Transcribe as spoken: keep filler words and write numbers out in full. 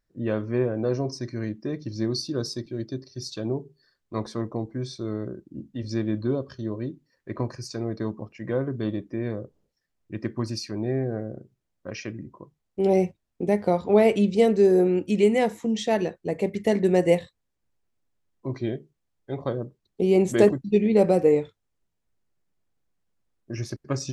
il y avait un agent de sécurité qui faisait aussi la sécurité de Cristiano. Donc sur le campus, euh, il il faisait les deux a priori. Et quand Cristiano était au Portugal, ben, il était, euh, il était positionné euh, bah, chez lui, quoi. Ouais, d'accord. Ouais, il vient de, il est né à Funchal, la capitale de Madère. Ok, incroyable. Et il y a une Ben statue écoute, de lui là-bas d'ailleurs. je sais pas si